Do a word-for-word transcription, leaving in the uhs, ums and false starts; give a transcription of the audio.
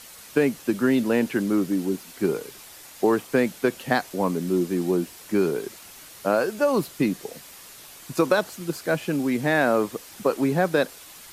think the Green Lantern movie was good, or think the Catwoman movie was good. Uh, those people. So that's the discussion we have, but we have that